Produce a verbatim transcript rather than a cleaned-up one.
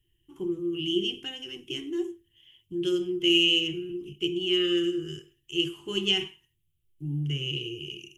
como un living para que me entiendas, donde tenía eh, joyas de